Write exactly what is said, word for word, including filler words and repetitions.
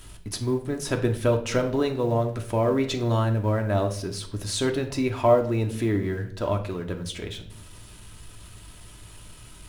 Its movements have been felt trembling along the far-reaching line of our analysis with a certainty hardly inferior to ocular demonstration.